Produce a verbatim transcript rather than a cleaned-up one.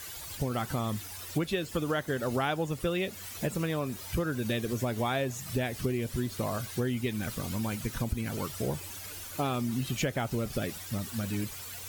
porn dot com, which is, for the record, a Rivals affiliate. I had somebody on Twitter today that was like, why is Jack Twitty a three-star? Where are you getting that from? I'm like, the company I work for. Um, you should check out the website, my, my dude.